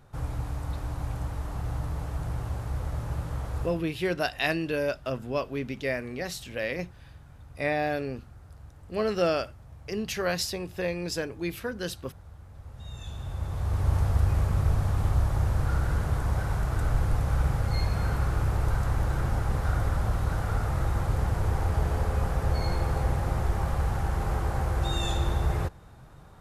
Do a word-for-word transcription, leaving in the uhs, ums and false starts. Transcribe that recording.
Well, we hear the end uh, of what we began yesterday, and one of the interesting things, and we've heard this before,